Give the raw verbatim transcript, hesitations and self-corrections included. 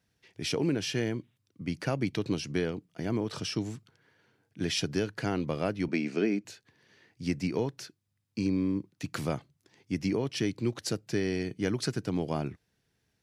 לשאול מנשה, בעיקר בעיתות משבר, היה מאוד חשוב לשדר כאן ברדיו בעברית, ידיעות עם תקווה. ידיעות שיתנו קצת, יעלו קצת את המורל.